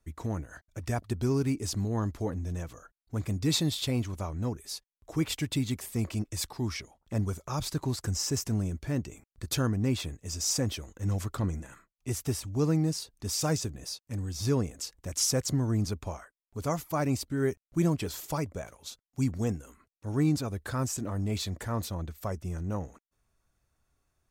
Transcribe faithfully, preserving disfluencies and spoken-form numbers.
corner, adaptability is more important than ever. When conditions change without notice, quick strategic thinking is crucial. And with obstacles consistently impending, determination is essential in overcoming them. It's this willingness, decisiveness, and resilience that sets Marines apart. With our fighting spirit, we don't just fight battles, we win them. Marines are the constant our nation counts on to fight the unknown.